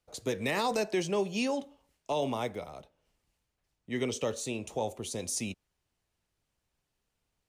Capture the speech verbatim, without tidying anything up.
But now that there's no yield, oh my God, you're going to start seeing twelve percent seed.